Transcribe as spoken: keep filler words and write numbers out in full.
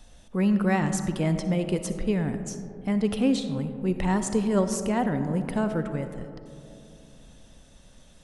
Green grass began to make its appearance, and occasionally we passed a hill scatteringly covered with it.